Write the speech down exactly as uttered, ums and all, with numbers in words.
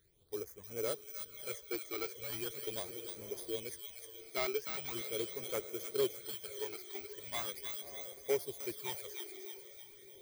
población general respecto a las medidas a tomar, recomendaciones tales como evitar el contacto estrecho con personas confirmadas o sospechosas